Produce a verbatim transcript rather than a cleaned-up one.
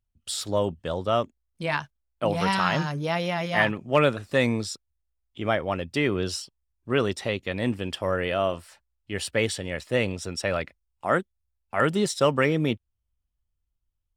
slow buildup Yeah. over time. Yeah. Yeah. Yeah. Yeah. And one of the things you might want to do is really take an inventory of your space and your things and say, like, are are these still bringing me